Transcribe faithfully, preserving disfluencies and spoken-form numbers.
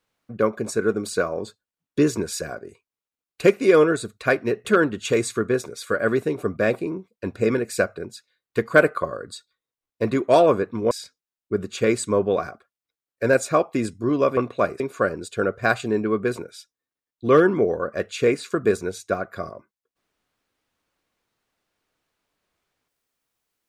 don't consider themselves business savvy. Take the owners of tight-knit turn to Chase for Business for everything from banking and payment acceptance to credit cards, and do all of it in once with the Chase mobile app. And that's helped these brew-loving playing friends turn a passion into a business. Learn more at chase for business dot com.